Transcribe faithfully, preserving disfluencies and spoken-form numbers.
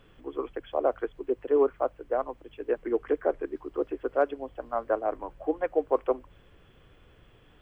abuzul sexual a crescut de trei ori față de anul precedent. Eu cred că ar trebui cu toții să tragem un semnal de alarmă. Cum ne comportăm